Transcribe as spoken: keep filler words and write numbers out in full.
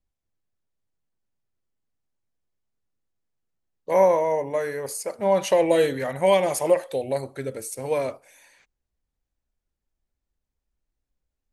اه اه والله، بس يعني هو ان شاء الله يعني، هو انا صالحته والله وكده، بس هو